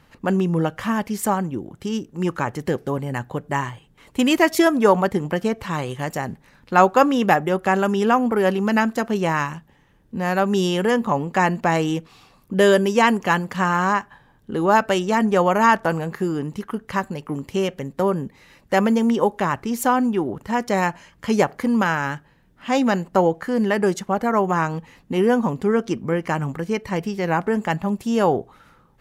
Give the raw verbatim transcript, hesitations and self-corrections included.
มันมีมูลค่าที่ซ่อนอยู่ที่มีโอกาสจะเติบโตในอนาคตได้ทีนี้ถ้าเชื่อมโยงมาถึงประเทศไทยค่ะอาจารย์เราก็มีแบบเดียวกันเรามีล่องเรือริมแม่น้ำเจ้าพระยานะเรามีเรื่องของการไปเดินในย่านการค้าหรือว่าไปย่านเยาวราชตอนกลางคืนที่คึกคักในกรุงเทพเป็นต้นแต่มันยังมีโอกาสที่ซ่อนอยู่ถ้าจะขยับขึ้นมาให้มันโตขึ้นและโดยเฉพาะถ้าเราวางในเรื่องของธุรกิจบริการของประเทศไทยที่จะรับเรื่องการท่องเที่ยว